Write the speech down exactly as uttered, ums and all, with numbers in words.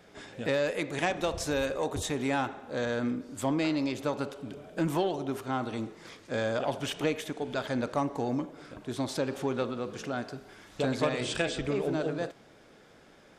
Ja. Uh, ik begrijp dat uh, ook het C D A uh, van mening is dat het een volgende vergadering uh, ja. als bespreekstuk op de agenda kan komen. Ja. Dus dan stel ik voor dat we dat besluiten. Ja, ik zou de suggestie doen om... om...